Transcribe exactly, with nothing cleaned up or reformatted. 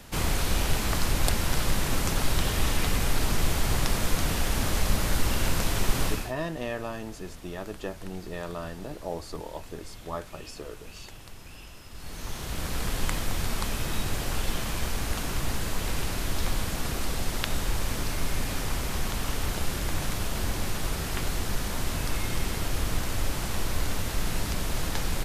Japan Airlines is the other Japanese airline that also offers Wi-Fi service.